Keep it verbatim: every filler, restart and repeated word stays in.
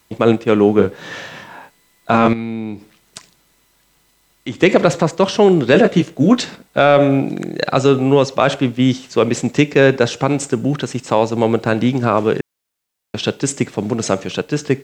nicht mal ein Theologe. Ähm, ich denke aber, das passt doch schon relativ gut. Ähm, also nur als Beispiel, wie ich so ein bisschen ticke. Das spannendste Buch, das ich zu Hause momentan liegen habe, ist Statistik vom Bundesamt für Statistik.